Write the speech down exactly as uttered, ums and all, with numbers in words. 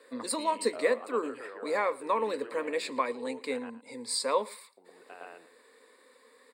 There's a lot to get through. We have not only the premonition by Lincoln himself,